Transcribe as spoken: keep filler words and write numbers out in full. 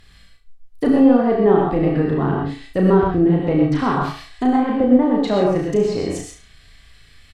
The meal had not been a good one. The mutton had been tough, and there had been no choice of dishes.